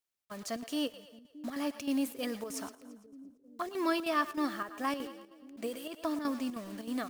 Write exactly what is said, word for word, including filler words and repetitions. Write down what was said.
भन्छन् कि मलाई टेनिस एल्बो छ अनि मैले आफ्नो हातलाई धेरै तनाउ दिनु हुँदैन।